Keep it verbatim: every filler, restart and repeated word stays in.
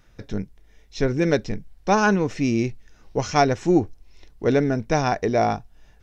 شرذمة طعنوا فيه وخالفوه، ولما انتهى إلى